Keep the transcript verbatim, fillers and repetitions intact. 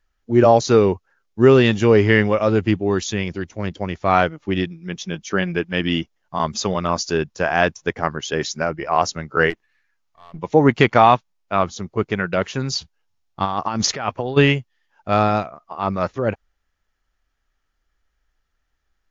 we'd also really enjoy hearing what other people were seeing through twenty twenty-five. If we didn't mention a trend that maybe um, someone else did to add to the conversation, that would be awesome and great. Um, before we kick off, uh, some quick introductions. Uh, I'm Scott Poley. Uh, I'm a threat